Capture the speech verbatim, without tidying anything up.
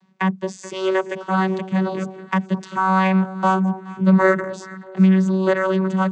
at the scene of the crime to Kennels at the time of the murders. I mean, it was literally, we're talking